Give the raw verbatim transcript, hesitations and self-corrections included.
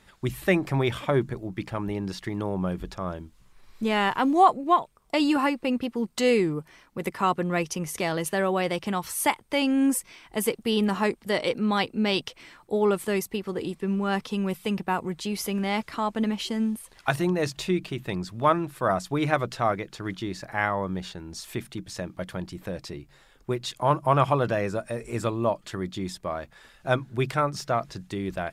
we think and we hope it will become the industry norm over time. Yeah, and what what are you hoping people do with the carbon rating scale? Is there a way they can offset things? Has it been the hope that it might make all of those people that you've been working with think about reducing their carbon emissions? I think there's two key things. One, for us, we have a target to reduce our emissions fifty percent by twenty thirty, which on, on a holiday is a, is a lot to reduce by. Um, we can't start to do that